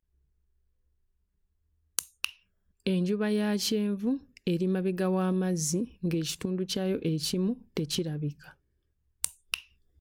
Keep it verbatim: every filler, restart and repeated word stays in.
Enjuba ya kyenvu eri mabega w'amazzi ng'ekitundu kyayo ekimu tekirabika.